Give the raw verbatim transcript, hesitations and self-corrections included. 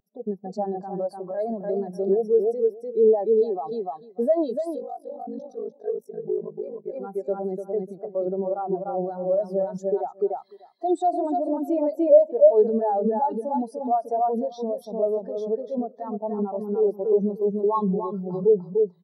Заступник начальника ем ве ес України в Донецькій області Ілля Ківа. За ніч знищили тридцять бойовиків, п'ятнадцять одиниць техніки, повідомив радник голови ем ве ес Зорян Шкіряк. Тим часом інформаційний опір, повідомляє Дебальцевому, ситуація погіршилася, бойовики швидкими темпами наростили потужності флангових груп.